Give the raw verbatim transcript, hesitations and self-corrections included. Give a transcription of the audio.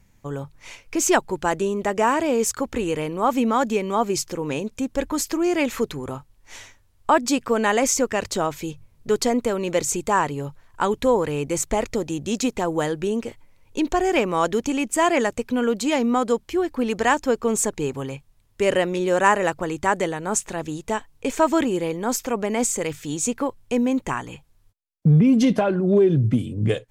che si occupa di indagare e scoprire nuovi modi e nuovi strumenti per costruire il futuro. Oggi con Alessio Carciofi, docente universitario, autore ed esperto di digital well-being, impareremo ad utilizzare la tecnologia in modo più equilibrato e consapevole per migliorare la qualità della nostra vita e favorire il nostro benessere fisico e mentale. Digital well-being